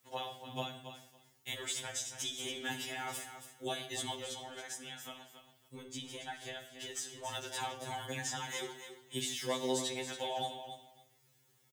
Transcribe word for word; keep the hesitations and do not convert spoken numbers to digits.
Versace, D K Metcalf, white is one of the cornerbacks in the N F L. When D K Metcalf gets one of the top cornerbacks on him, he struggles to get the ball.